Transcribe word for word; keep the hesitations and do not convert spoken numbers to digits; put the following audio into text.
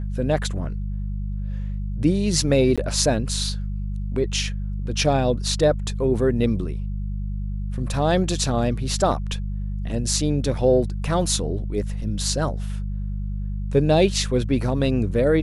the next one. These made ascents, which the child stepped over nimbly. From time to time he stopped, and seemed to hold counsel with himself. The night was becoming very